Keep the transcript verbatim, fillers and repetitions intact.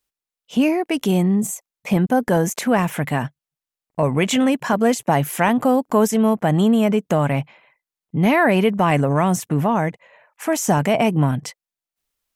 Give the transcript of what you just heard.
Here begins Pimpa Goes to Africa, originally published by Franco Cosimo Panini Editore, narrated by Laurence Bouvard for Saga Egmont.